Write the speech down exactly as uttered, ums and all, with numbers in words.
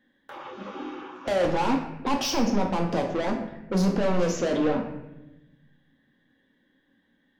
Ewa, patrząc na pantofle, zupełnie serio.